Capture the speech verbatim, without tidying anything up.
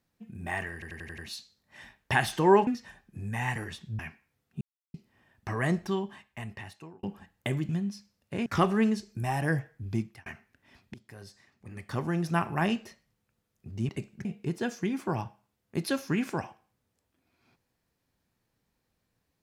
matters. Pastoral matters. Parental and pastoral, everything, hey, coverings matter big time. Because when the covering's not right, it's a free-for-all. It's a free-for-all.